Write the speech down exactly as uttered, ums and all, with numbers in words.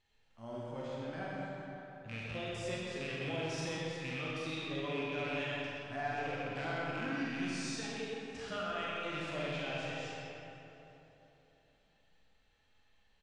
Only question that matters. And they played six and they won six. And Muncie, they've only done that at the second time in franchise history.